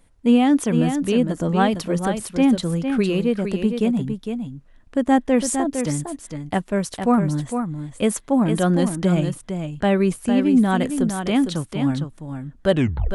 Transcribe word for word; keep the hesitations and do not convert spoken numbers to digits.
The answer must be that the lights were substantially created at the beginning, but that their substance, at first formless, is formed on this day by receiving not its substantial form, but